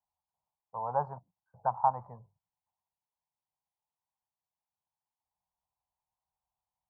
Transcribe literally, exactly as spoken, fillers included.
هو لازم تنحني كده.